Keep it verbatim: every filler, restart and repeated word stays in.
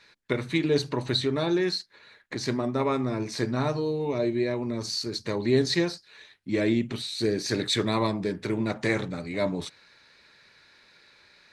perfiles profesionales que se mandaban al Senado, había unas este, audiencias y ahí pues se seleccionaban de entre una terna, digamos.